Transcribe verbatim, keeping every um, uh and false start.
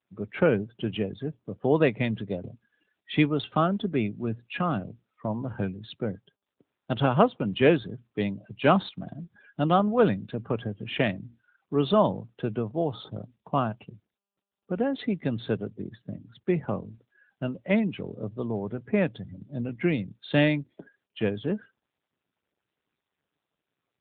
betrothed to Joseph, before they came together, she was found to be with child from the Holy Spirit. And her husband Joseph, being a just man and unwilling to put her to shame, resolved to divorce her quietly. But as he considered these things, behold, an angel of the Lord appeared to him in a dream, saying, Joseph,